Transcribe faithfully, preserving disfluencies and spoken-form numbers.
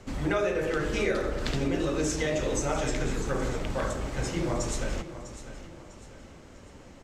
You know that if you're here in the middle of this schedule, it's not just because you're perfect on the parts, because he wants to spend.